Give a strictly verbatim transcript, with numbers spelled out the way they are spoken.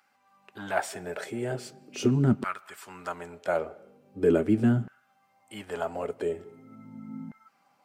Las energías son una parte fundamental de la vida y de la muerte.